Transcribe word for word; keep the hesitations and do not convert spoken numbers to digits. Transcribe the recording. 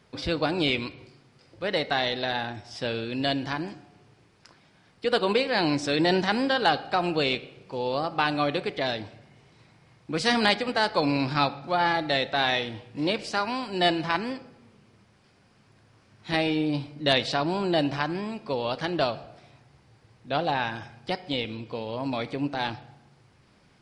Sư Quảng Nhiệm với đề tài là sự nên thánh. Chúng ta cũng biết rằng sự nên thánh đó là công việc của ba ngôi Đức Chúa Trời. Buổi sáng hôm nay chúng ta cùng học qua đề tài nếp sống nên thánh hay đời sống nên thánh của thánh đồ. Đó là trách nhiệm của mỗi chúng ta.